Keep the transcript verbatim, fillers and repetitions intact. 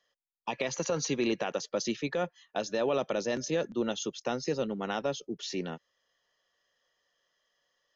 Aquesta sensibilitat específica es deu a la presència d'unes substàncies anomenades opsines.